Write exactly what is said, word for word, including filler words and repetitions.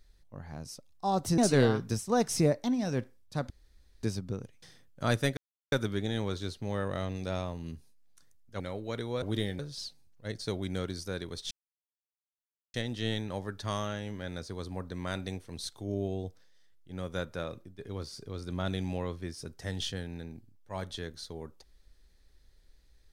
or has autism, any other yeah. dyslexia, any other type of disability? I think at the beginning it was just more around, um, don't know what it was. We didn't know, right? So we noticed that it was ch- changing over time, and as it was more demanding from school, you know, that uh, it was it was demanding more of his attention and projects or